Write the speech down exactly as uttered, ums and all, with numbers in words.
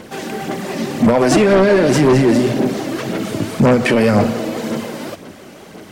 Bon, vas-y, ouais, ouais, vas-y, vas-y, vas-y. Non, plus rien.